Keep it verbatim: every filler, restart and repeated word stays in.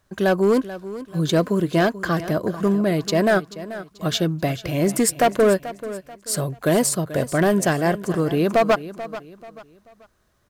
लागून म्हज्या भुरग्याक खातें उगडूंक मेळचें ना अशें बेठेंच दिसता पळय. सगळें सोंपेपणान जाल्यार पुरो रे बाबा.